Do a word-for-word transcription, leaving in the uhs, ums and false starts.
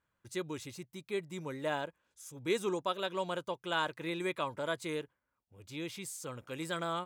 म्हजे बशीची तिकेट दी म्हणल्यार सुबेज उलोवपाक लागलो मरे तो क्लार्क रेल्वे कावंटराचेर. म्हजी अशी सणकली जाणा.